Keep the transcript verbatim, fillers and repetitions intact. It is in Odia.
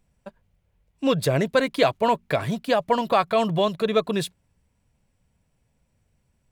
ମୁଁ ଜାଣିପାରେ କି ଆପଣ କାହିଁକି ଆପଣଙ୍କ ଆକାଉଣ୍ଟ ବନ୍ଦ କରିବାକୁ ନିଷ୍ପ...